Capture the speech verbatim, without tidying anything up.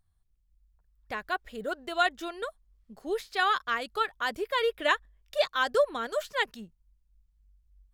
টাকা ফেরত দেওয়ার জন্য ঘুষ চাওয়া আয়কর আধিকারিকরা কি আদৌ মানুষ নাকি!